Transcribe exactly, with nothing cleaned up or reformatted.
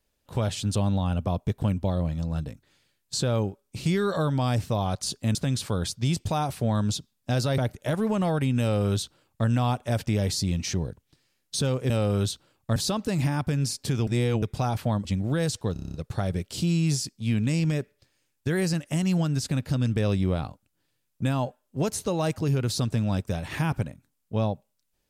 questions online about Bitcoin borrowing and lending. So here are my thoughts. And things first, these platforms, as I in fact everyone already knows, are not F D I C insured. So if those or if something happens to the, the platform risk or the, the private keys, you name it, there isn't anyone that's going to come and bail you out. Now, what's the likelihood of something like that happening? Well,